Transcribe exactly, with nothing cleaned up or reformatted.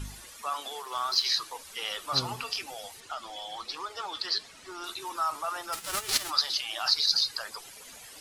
ワンゴールワンアシスト取って、まあ、その時も、うん、あの自分でも打てるような場面だったのに瀬沼選手にアシストしてたりとか